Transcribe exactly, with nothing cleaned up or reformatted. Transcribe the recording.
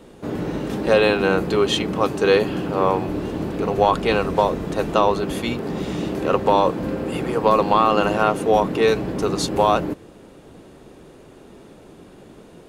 Head in and do a sheep hunt today. Um, gonna walk in at about ten thousand feet. Got about maybe about a mile and a half walk in to the spot.